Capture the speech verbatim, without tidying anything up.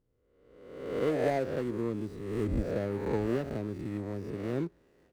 Hey guys, how you doing? This is A B Star recording. Coming to you once again.